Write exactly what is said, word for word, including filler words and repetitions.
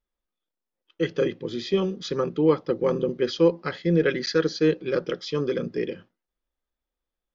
Esta disposición se mantuvo hasta cuando empezó a generalizarse la tracción delantera.